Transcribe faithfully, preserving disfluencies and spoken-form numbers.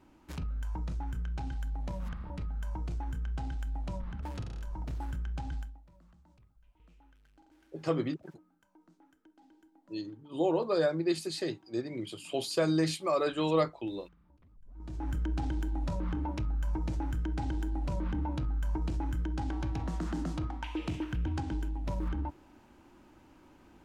E, tabii bir Eee, zor o da yani bir de işte şey, dediğim gibi işte sosyalleşme aracı olarak kullan